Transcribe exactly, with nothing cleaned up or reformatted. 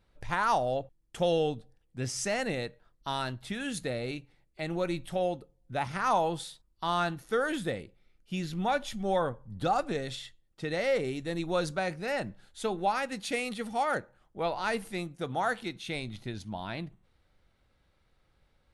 Powell told the Senate on Tuesday and what he told the House on Thursday. He's much more dovish today than he was back then. So why the change of heart? Well, I think the market changed his mind.